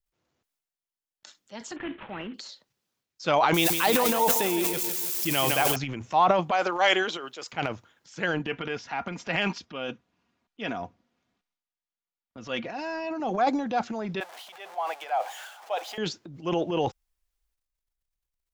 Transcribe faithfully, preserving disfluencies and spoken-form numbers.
That's a good point. So, I mean, I don't know if they, if, you know, that was even thought of by the writers or just kind of serendipitous happenstance, but, you know, I was like, I don't know. Wagner definitely did, he did want to get out. But here's little, little